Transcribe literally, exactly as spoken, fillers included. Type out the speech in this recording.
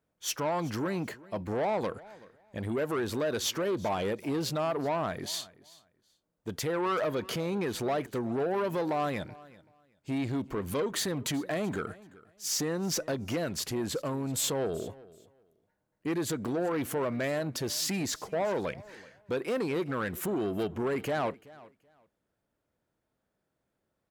Strong drink, a brawler, and whoever is led astray by it is not wise. The terror of a king is like the roar of a lion. He who provokes him to anger sins against his own soul. It is a glory for a man to cease quarreling, but any ignorant fool will break out